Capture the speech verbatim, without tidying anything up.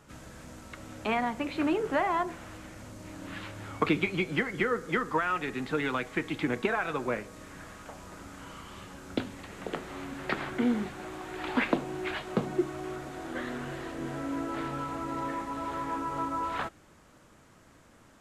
And I think she means that. Okay, you, you, you're, you're, you're grounded until you're like fifty-two. Now get out of the way.